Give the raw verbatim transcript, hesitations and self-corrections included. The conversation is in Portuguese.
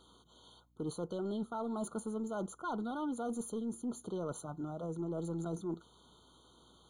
Por isso eu até nem falo mais com essas amizades. Claro, não eram amizades assim, cinco estrelas, sabe? Não eram as melhores amizades do mundo.